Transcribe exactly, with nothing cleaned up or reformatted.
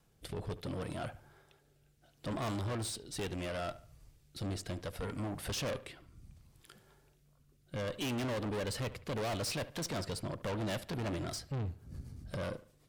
två sjuttonåringar. De anhölls sedermera som misstänkta för mordförsök. Eh, ingen av dem begärdes häktade och alla släpptes ganska snart, dagen efter vill jag minnas. Mm. Eh,